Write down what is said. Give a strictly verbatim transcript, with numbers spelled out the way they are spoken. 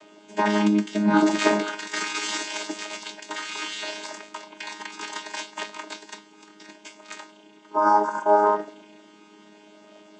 Давай Микки Маусик. Маусик.